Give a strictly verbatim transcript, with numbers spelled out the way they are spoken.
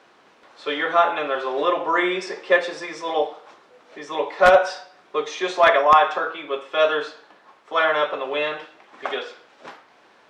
So you're hunting and there's a little breeze, it catches these little these little cuts. Looks just like a live turkey with feathers flaring up in the wind. You just